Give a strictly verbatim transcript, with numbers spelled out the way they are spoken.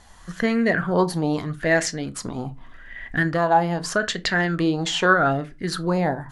The thing that holds me and fascinates me, and that I have such a time being sure of, is where.